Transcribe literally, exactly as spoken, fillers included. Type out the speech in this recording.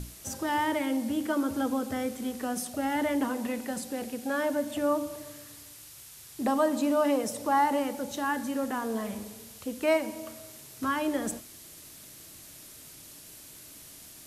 square and B का मतलब होता है थ्री का स्क्वायर एंड हंड्रेड का स्क्वायर कितना है बच्चों, डबल जीरो है, स्क्वायर है तो चार जीरो डालना है, ठीक है, माइनस